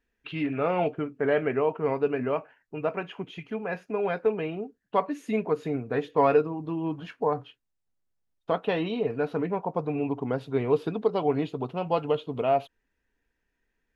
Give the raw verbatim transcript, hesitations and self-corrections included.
que não, que o Pelé é melhor, que o Ronaldo é melhor, não dá pra discutir que o Messi não é também top cinco, assim, da história do, do, do esporte. Só que aí, nessa mesma Copa do Mundo que o Messi ganhou, sendo protagonista, botando a bola debaixo do braço,